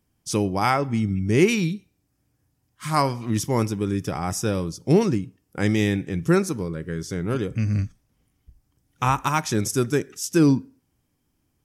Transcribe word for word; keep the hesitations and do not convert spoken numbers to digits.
So while we may have responsibility to ourselves only, I mean, in principle, like I was saying earlier, mm-hmm. our actions still th- still